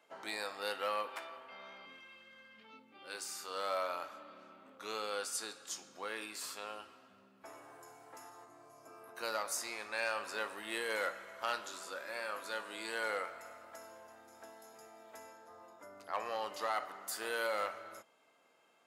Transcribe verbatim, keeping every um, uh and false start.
being lit up. It's a good situation because I'm seeing M's every year, hundreds of M's every year. I won't drop a tear.